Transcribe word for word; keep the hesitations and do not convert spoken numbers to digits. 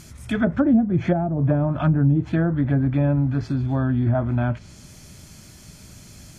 Give a pretty heavy shadow down underneath here, because again, this is where you have a natural